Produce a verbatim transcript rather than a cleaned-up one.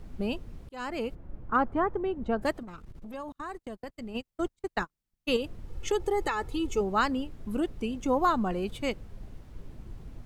મેં ક્યારેક આધ્યાત્મિક જગતમાં વ્યવહાર જગતને તુચ્છતા કે ક્ષુદ્રતાથી જોવાની વૃત્તિ જોવા મળે છે.